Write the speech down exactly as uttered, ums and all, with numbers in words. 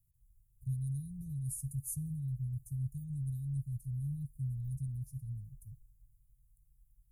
prevedendo la restituzione alla collettività di grandi patrimoni accumulati illecitamente.